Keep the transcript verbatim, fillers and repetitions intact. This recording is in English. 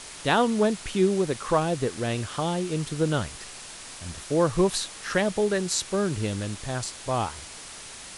Down went Pew with a cry that rang high into the night, and four hoofs trampled and spurned him and passed by.